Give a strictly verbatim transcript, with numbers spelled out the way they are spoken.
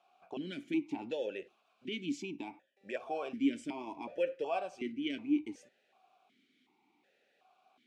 con una fecha doble. De visita, viajó el día sábado a Puerto Varas y el día viernes